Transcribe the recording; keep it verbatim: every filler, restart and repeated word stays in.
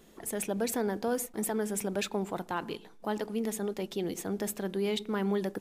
Să slăbești sănătos înseamnă să slăbești confortabil. Cu alte cuvinte, să nu te chinui, să nu te străduiești mai mult decât